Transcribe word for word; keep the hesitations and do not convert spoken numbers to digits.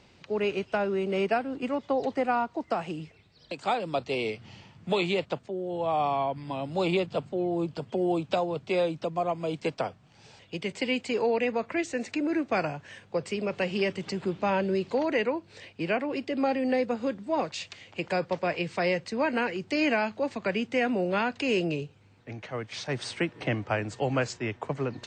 Kore e tau e nei raru i roto o te rā kotahi. E kāre ma te moe hia ta pō, uh, moe hia ta pō, ta pō i tau atea i ta marama i te tau. I te tiriti o Rewa Crescent ki Murupara, ko tīmata hia te tuku pānui kōrero, i raro i te Maru Neighbourhood Watch, he kaupapa e whai atu ana i tērā kua whakaritea mō ngā kēngi. Encourage safe street campaigns, almost the equivalent